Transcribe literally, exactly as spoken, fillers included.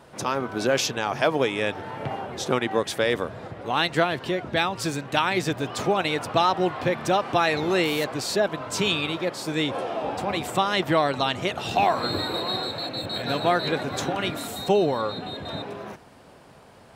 Time of possession now heavily in Stony Brook's favor. Line drive kick bounces and dies at the twenty. It's bobbled, picked up by Lee at the seventeen. He gets to the twenty-five yard line, hit hard. And they'll mark it at the twenty-four.